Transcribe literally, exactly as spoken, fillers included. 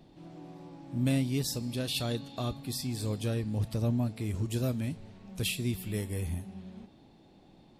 मैं ये समझा शायद आप किसी ज़ौजाए मोहतरमा के हुजरा में तशरीफ़ ले गए हैं।